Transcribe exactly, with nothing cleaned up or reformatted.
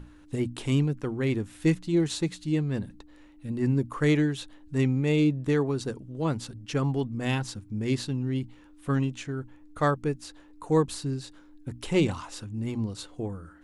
They came at the rate of fifty or sixty a minute, and in the craters they made there was at once a jumbled mass of masonry, furniture, carpets, corpses, a chaos of nameless horror.